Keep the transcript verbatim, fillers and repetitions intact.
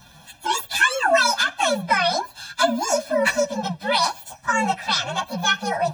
Just cut away at those bones, and this will keep the breast on the crown, and that's exactly what we're